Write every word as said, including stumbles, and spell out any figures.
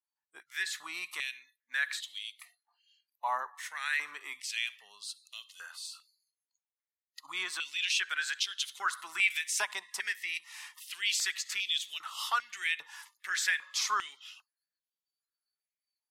This week and next week are prime examples of this. We as a leadership and as a church, of course, believe that Second Timothy three sixteen is one hundred percent true.